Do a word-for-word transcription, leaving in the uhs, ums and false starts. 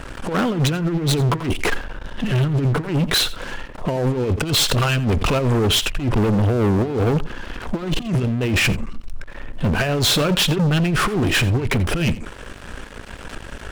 For Alexander was a Greek, and the Greeks, although at this time the cleverest people in the whole world, were a heathen nation, and as such did many foolish and wicked things.